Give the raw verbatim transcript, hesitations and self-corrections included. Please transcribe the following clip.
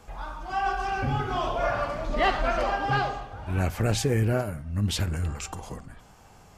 La frase era: no me sale de los cojones.